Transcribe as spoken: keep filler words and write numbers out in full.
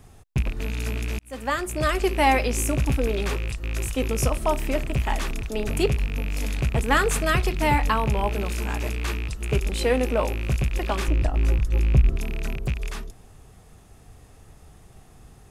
Das Advanced Night Repair ist super für meine Haut. Es gibt mir sofort Feuchtigkeit. Mein Tipp: Advanced Night Repair auch am Morgen auftragen. Es gibt einen schönen Glow den ganzen Tag.